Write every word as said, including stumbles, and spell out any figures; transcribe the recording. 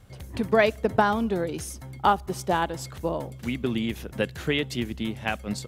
to break the boundaries of the status quo. We believe that creativity happens